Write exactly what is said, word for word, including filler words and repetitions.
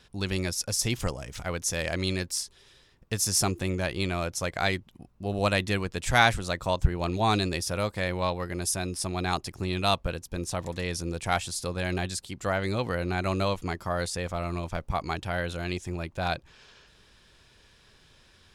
living a, a safer life, I would say. I mean, it's it's just something that, you know, it's like I, well, what I did with the trash was I called three one one and they said, okay, well, we're going to send someone out to clean it up, but it's been several days and the trash is still there and I just keep driving over it and I don't know if my car is safe. I don't know if I popped my tires or anything like that.